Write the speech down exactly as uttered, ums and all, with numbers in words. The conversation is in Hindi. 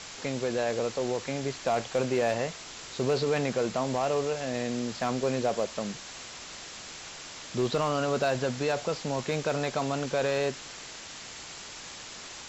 वॉकिंग पे जाया करो, तो वॉकिंग भी स्टार्ट कर दिया है। सुबह सुबह निकलता हूँ बाहर और शाम को नहीं जा पाता हूँ। दूसरा उन्होंने बताया जब भी आपका स्मोकिंग करने का मन करे